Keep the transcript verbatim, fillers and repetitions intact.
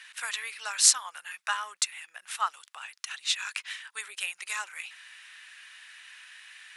Frederic Larsan and I bowed to him, and followed by Daddy Jacques, we regained the gallery.